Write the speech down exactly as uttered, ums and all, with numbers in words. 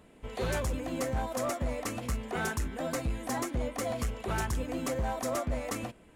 Give me your love, oh baby. I'm in love with you, I'm living. Give me your love, oh baby.